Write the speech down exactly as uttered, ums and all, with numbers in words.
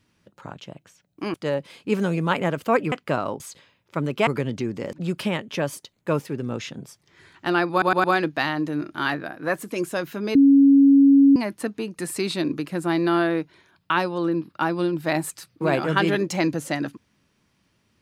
projects. Mm. Even though you might not have thought you would go from the get, we're going to do this. You can't just go through the motions. And I won't, won't abandon either. That's the thing. So for me, it's a big decision because I know I will in, I will invest right, know, one hundred ten percent of